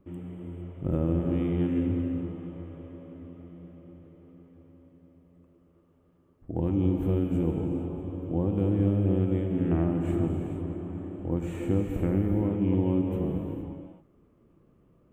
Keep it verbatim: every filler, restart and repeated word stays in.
آمين. والفجر وليال عشر والشفع والوتر